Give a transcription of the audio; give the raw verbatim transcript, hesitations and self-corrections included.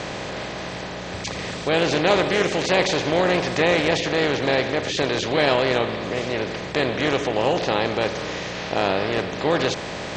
Well, it's another beautiful Texas morning today. Yesterday was magnificent as well. You know, it's been beautiful the whole time, but uh, you know, gorgeous.